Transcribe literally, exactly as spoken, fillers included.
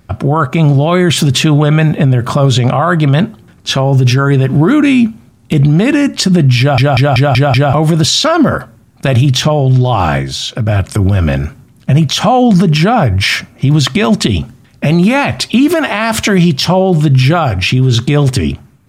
Working lawyers for the two women in their closing argument told the jury that Rudy admitted to the judge over the summer that he told lies about the women. And he told the judge he was guilty. And yet, even after he told the judge he was guilty,